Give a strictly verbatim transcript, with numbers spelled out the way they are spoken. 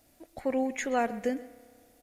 куруучулардын